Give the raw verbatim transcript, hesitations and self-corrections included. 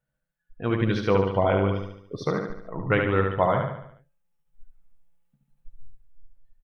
And we can just go apply with, sorry, a regular apply.